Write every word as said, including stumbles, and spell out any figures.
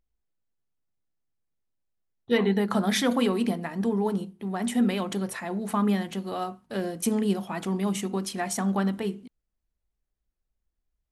对对对，可能是会有一点难度。如果你完全没有这个财务方面的这个呃经历的话，就是没有学过其他相关的背